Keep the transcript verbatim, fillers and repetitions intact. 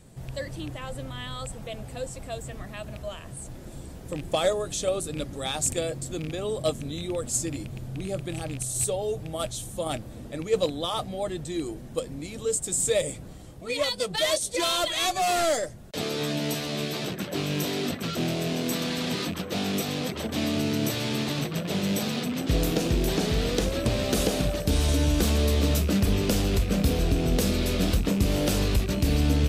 thirteen thousand miles, have been coast to coast, and we're having a blast. From fireworks shows in Nebraska to the middle of New York City, we have been having so much fun, and we have a lot more to do, but needless to say, we, we have, have the best, best job ever!